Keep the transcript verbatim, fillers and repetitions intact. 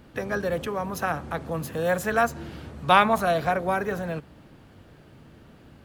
tenga el derecho, vamos a, a concedérselas. Vamos a dejar guardias en el